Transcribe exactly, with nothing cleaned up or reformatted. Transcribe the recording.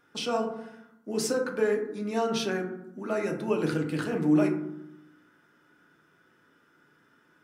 עכשיו, הוא עוסק בעניין שאולי ידוע לחלקכם ואולי